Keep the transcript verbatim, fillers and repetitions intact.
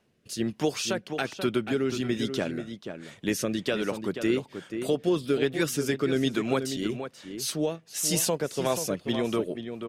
pour chaque pour acte chaque de biologie, acte de médicale. biologie médicale. Les syndicats, Les de, leur syndicats côté, de leur côté proposent de réduire ces économies de moitié, de moitié soit six cent quatre-vingt-cinq millions d'euros.